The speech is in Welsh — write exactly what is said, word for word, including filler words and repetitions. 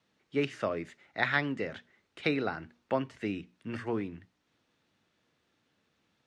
Ieithoedd, Ehangdir, Ceilan, Bontddu, Nhrwyn.